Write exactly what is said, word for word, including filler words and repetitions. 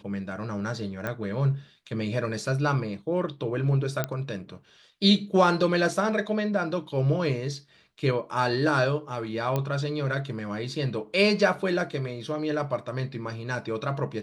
recomendaron a una señora, huevón, que me dijeron, esta es la mejor, todo el mundo está contento. Y cuando me la estaban recomendando, ¿cómo es que al lado había otra señora que me va diciendo, ella fue la que me hizo a mí el apartamento, imagínate, otra propietaria